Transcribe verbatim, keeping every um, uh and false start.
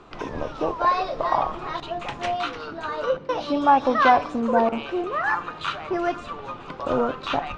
See Michael Jackson by. He would check.